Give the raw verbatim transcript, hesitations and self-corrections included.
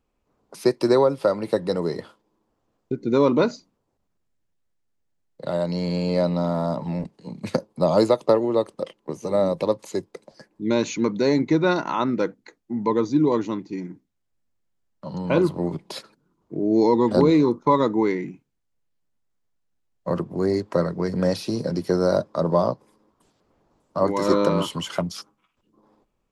ست دول في أمريكا الجنوبية. ست دول بس؟ يعني أنا م- لو عايز أكتر قول أكتر، بس أنا طلبت ستة. ماشي، مبدئيا كده عندك برازيل وارجنتين. حلو. مظبوط. حلو. واوروجواي وباراجواي. أوروجواي باراجواي، ماشي أدي كده أربعة. قلت ستة و... مش مش خمسة.